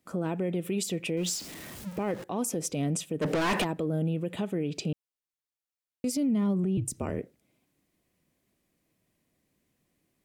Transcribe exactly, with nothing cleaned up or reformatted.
collaborative researchers. BART also stands for the Black Abalone Recovery Team. Susan now leads BART.